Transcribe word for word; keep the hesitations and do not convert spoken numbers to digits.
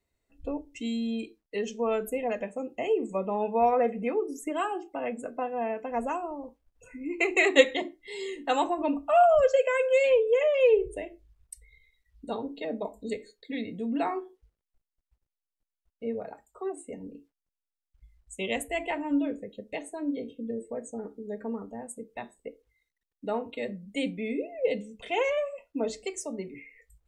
plutôt, puis je vais dire à la personne « Hey, va donc voir la vidéo du tirage, par, exa- par, euh, par hasard! » La monde font comme « Oh, j'ai gagné! Yay! » T'sais. Donc, euh, bon, j'exclus les doublons. Et voilà, confirmé. C'est resté à quarante-deux, fait que personne qui a écrit deux fois de commentaire, c'est parfait. Donc, début, êtes-vous prêts? Moi, je clique sur début.